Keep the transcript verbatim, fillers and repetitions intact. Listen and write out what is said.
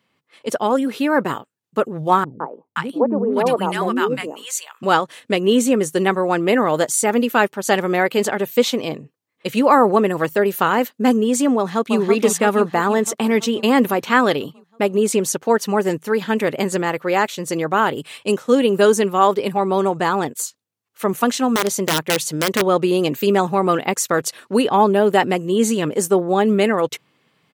It's all you hear about. But why? What do we know, what do we about, know magnesium? about magnesium? Well, magnesium is the number one mineral that seventy-five percent of Americans are deficient in. If you are a woman over thirty-five, magnesium will help you will rediscover help you, balance, help you, energy, help you. and vitality. Magnesium supports more than three hundred enzymatic reactions in your body, including those involved in hormonal balance. From functional medicine doctors to mental well-being and female hormone experts, we all know that magnesium is the one mineral to